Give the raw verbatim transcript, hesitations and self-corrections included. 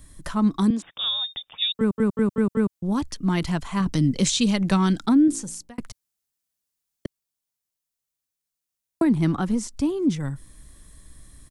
come unscathed. What might have happened if she had gone unsuspected? Warn him of his danger.